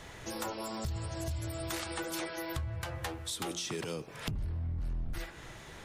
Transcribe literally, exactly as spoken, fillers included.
Switch it up.